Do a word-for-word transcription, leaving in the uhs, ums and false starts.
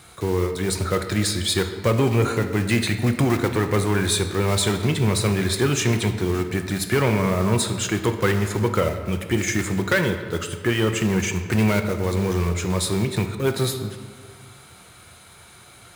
известных актрис и всех подобных как бы деятелей культуры, которые позволили себе проанонсировать митинг. На самом деле следующий митинг, уже перед тридцать первым, анонсы пришли только по линии ФБК. Но теперь еще и ФБК нет, так что теперь я вообще не очень понимаю, как возможен вообще массовый митинг. Это